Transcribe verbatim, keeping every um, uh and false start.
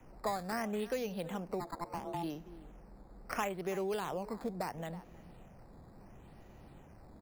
ก่อนหน้านี้ก็ยังเห็นทำตัวปกติดีใครจะไปรู้ล่ะว่าก็คิดแบบนั้น